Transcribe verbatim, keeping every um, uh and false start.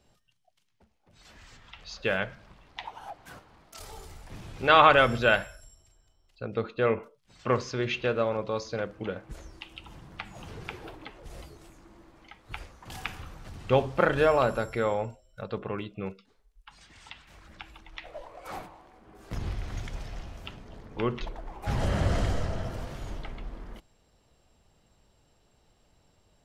Prostě. No dobře. Jsem to chtěl prosvištět a ono to asi nepůjde. Do prdele, tak jo. Já to prolítnu. Good.